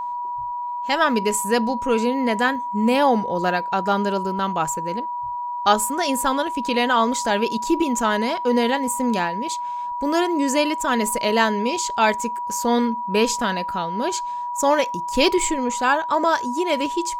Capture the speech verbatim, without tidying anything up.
Hemen bir de size bu projenin neden NEOM olarak adlandırıldığından bahsedelim. Aslında insanların fikirlerini almışlar ve iki bin tane önerilen isim gelmiş. Bunların yüz elli tanesi elenmiş, artık son beş tane kalmış. Sonra ikiye düşürmüşler ama yine de hiç